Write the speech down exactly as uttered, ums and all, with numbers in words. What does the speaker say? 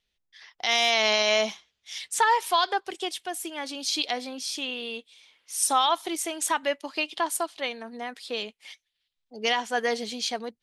É. Só é foda porque, tipo assim, a gente, a gente sofre sem saber por que que tá sofrendo, né? Porque, graças a Deus, a gente é muito